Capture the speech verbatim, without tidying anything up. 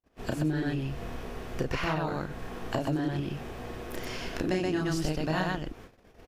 of money, the power of money. But make no mistake about it,